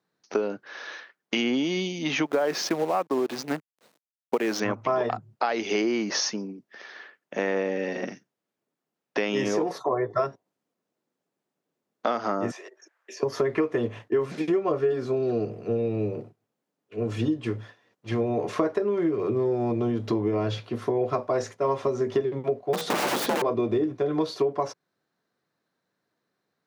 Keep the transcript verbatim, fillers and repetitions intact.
e jogar esses simuladores, né? Por exemplo, iRacing, é, tem... Esse eu... é um sonho, tá? Uhum. Esse, esse é um sonho que eu tenho. Eu vi uma vez um, um, um vídeo de um... Foi até no, no, no YouTube, eu acho que foi um rapaz que estava fazendo aquele construiu o simulador dele, então ele mostrou o passo